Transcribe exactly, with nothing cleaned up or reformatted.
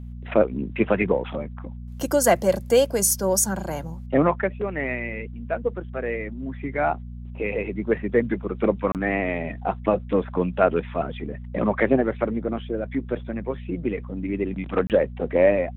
fa- più faticoso, ecco. Che cos'è per te questo Sanremo? È un'occasione intanto per fare musica, che di questi tempi purtroppo non è affatto scontato e facile. È un'occasione per farmi conoscere da più persone possibile e condividere il mio progetto, che è